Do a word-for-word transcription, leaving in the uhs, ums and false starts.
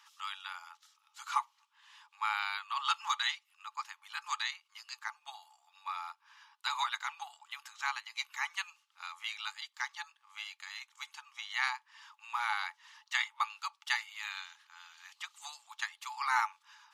rồi là thực học, mà nó lẫn vào đấy, nó có thể bị lẫn vào đấy những cái cán bộ mà ta gọi là cán bộ nhưng thực ra là những cái cá nhân vì lợi ích cá nhân, vì cái vinh thân vì gia mà chạy bằng cấp, chạy uh, chức vụ, chạy chỗ làm